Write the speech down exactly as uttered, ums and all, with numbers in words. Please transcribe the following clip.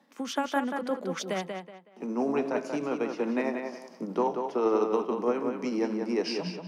Fushata në këto kushte. Numri takimeve që ne do të do të bëjmë bie ndjeshëm.